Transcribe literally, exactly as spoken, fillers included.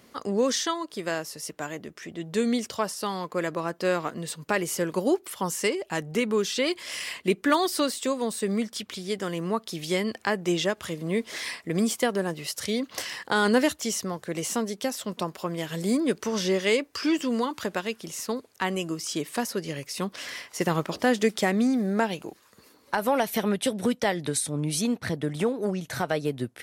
ou Auchan, qui va se séparer de plus de deux mille trois cents collaborateurs, ne sont pas les seuls groupes français à débaucher. Les plans sociaux vont se multiplier dans les mois qui viennent, a déjà prévenu le ministère de l'Industrie. Un avertissement que les syndicats sont en première ligne pour gérer, plus ou moins préparés qu'ils sont à négocier face aux directions. C'est un reportage de Camille Marigot. Avant la fermeture brutale de son usine près de Lyon, où il travaillait depuis